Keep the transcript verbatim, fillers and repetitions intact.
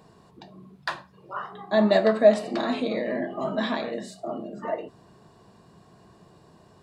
I never pressed my hair on the highest on this light.